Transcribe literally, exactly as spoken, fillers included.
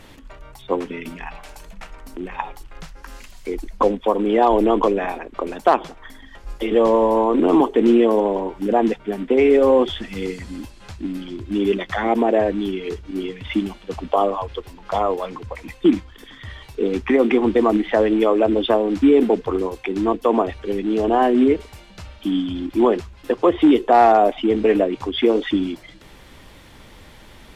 sobre la, la eh, conformidad o no con la, con la tasa. Pero no hemos tenido grandes planteos, eh, ni, ni de la Cámara, ni de, ni de vecinos preocupados, autoconvocados o algo por el estilo. Eh, creo que es un tema que se ha venido hablando ya de un tiempo, por lo que no toma desprevenido a nadie. Y, y bueno, después sí está siempre la discusión si